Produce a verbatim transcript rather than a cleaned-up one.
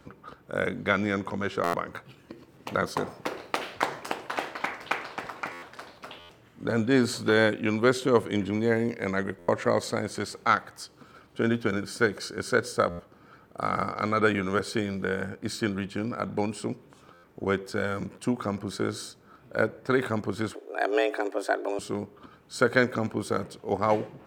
uh, Ghanaian Commercial Bank. That's it. Then this is the University of Engineering and Agricultural Sciences Act twenty twenty-six. It sets up uh, another university in the eastern region at Bonsu with um, two campuses, uh, three campuses. A main campus at Bonsu, second campus at Ohau,